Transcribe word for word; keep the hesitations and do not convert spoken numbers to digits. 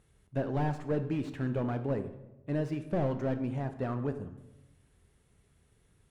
That last red beast turned on my blade, and as he fell dragged me half down with him.